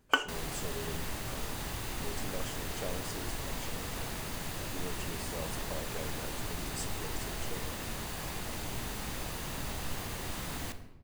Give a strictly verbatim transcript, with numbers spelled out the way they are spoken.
some sort of uh, multinational charities actually. We originally started by gay men with disabilities.